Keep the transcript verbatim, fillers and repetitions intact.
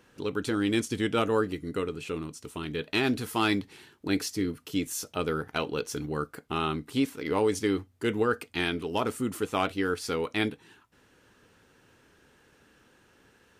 libertarian institute dot org. You can go to the show notes to find it and to find links to Keith's other outlets and work. Um, Keith, you always do good work and a lot of food for thought here. So, and